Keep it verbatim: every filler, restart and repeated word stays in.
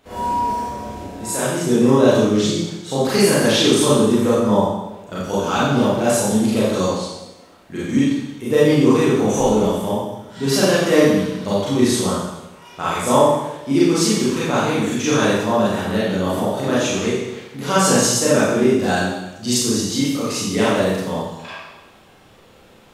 Les services de néonatologie sont très attachés aux soins de développement, un programme mis en place en deux mille quatorze. Le but est d'améliorer le confort de l'enfant, de s'adapter à lui dans tous les soins. Par exemple, il est possible de préparer le futur allaitement maternel d'un enfant prématuré grâce à un système appelé D A L, dispositif auxiliaire d'allaitement.